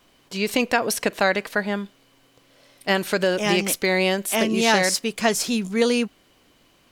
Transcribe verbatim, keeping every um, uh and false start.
Do you think that was cathartic for him? And for the, and, the experience that you yes, shared? And yes, because he really